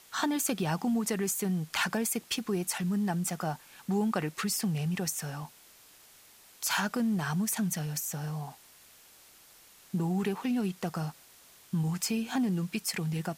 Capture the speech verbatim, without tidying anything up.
하늘색 야구 모자를 쓴 다갈색 피부의 젊은 남자가 무언가를 불쑥 내밀었어요. 작은 나무 상자였어요. 노을에 홀려 있다가 뭐지 하는 눈빛으로 내가